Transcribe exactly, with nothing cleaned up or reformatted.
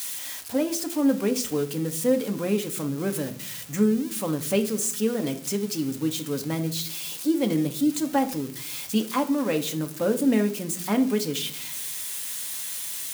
Placed upon the breastwork in the third embrasure from the river, drew from the fatal skill and activity with which it was managed, even in the heat of battle, the admiration of both Americans and British,